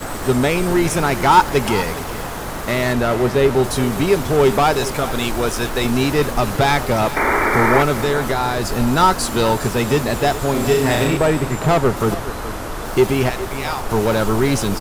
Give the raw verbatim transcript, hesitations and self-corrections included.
the main reason I got the gig and uh, was able to be employed by this company was that they needed a backup for one of their guys in Knoxville, because they didn't, at that point, didn't have anybody that could cover for them if he had to be out for whatever reasons.